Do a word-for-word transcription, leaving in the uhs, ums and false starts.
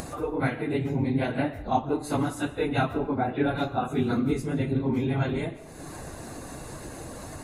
आप लोग को बैटरी देखने को मिल जाता है। तो आप लोग समझ सकते हैं कि आप लोग को बैटरी बैकअप काफी लंबी इसमें देखने को मिलने वाली है।